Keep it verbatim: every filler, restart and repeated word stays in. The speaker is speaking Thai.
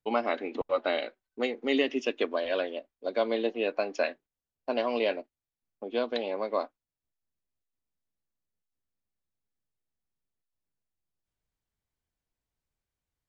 รู้มาหาถึงตัวแต่ไม่ไม่เลือกที่จะเก็บไว้อะไรเงี้ยแล้วก็ไม่เลือกที่จะตั้งใจถ้าในห้องเรียนอะผมคิดว่าเป็นอย่างนั้นมากกว่า